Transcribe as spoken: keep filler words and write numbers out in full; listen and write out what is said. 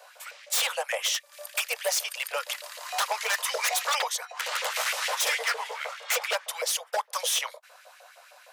Tire la mèche et déplace vite les blocs avant que la tour n'explose. Tiens, éclate-toi sous haute tension.